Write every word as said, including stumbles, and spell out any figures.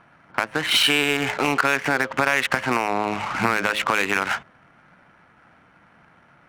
Asta și încă sunt în recuperare și ca să nu, nu ne dau și colegilor.